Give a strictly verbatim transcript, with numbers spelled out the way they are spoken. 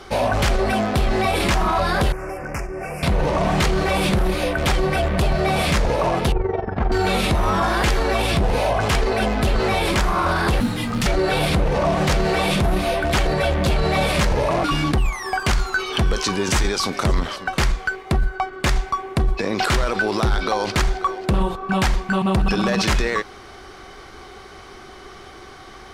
Bet you didn't see this one coming. The incredible Lago. No, no, no, no, no. The legendary.